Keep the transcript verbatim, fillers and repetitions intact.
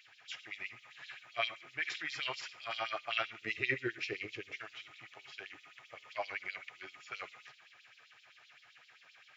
screening, uh, mixed results uh, on behavior change in terms of people, say, uh, following up with uh,